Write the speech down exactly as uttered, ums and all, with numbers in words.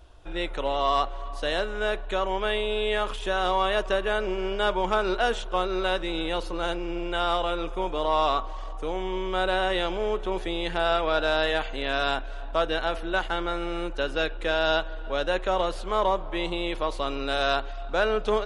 ذكرى سيذكر من يخشى ويتجنبها الأشقى الذي يصلى النار الكبرى ثم لا يموت فيها ولا يحيا قد أفلح من تزكى وذكر اسم ربه فصلى بل